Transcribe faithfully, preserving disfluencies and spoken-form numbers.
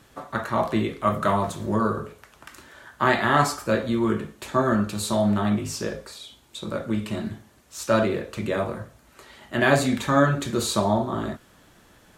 a copy of God's Word, I ask that you would turn to Psalm ninety-six so that we can study it together. And as you turn to the psalm, I,